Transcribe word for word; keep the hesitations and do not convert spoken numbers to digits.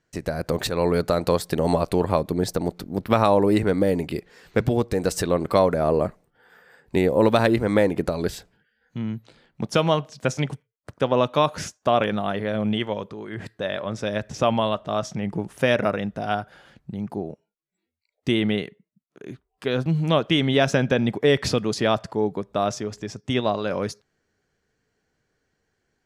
sitä, että onko siellä ollut jotain Tostin omaa turhautumista, mutta mut vähän on ollut ihme meininki. Me puhuttiin tästä silloin kauden alla, niin on ollut vähän ihme meininki tallissa. Hmm. Mutta samalla tässä niinku tavallaan kaksi tarinaa on nivoutuu yhteen, on se, että samalla taas niinku Ferrarin tämä niinku tiimi, no, tiimin jäsenten niinku exodus jatkuu, kun taas justiinsa tilalle olisi